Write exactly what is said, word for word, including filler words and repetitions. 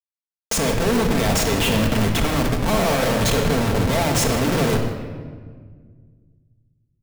So pull into the gas station and you turn off the power and start filling with gas and leave it